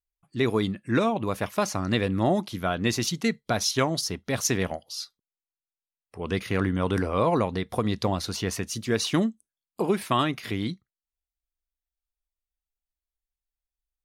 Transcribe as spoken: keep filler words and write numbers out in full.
l'héroïne Laure doit faire face à un événement qui va nécessiter patience et persévérance. Pour décrire l'humeur de Laure lors des premiers temps associés à cette situation, Ruffin écrit